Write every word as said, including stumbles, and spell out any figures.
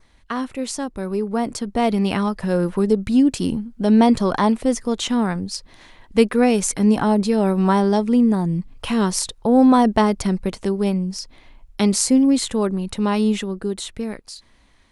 After supper, we went to bed in the alcove where the beauty, the mental and physical charms, the grace and the ardor of my lovely nun cast all my bad temper to the winds, and soon restored me to my usual good spirits.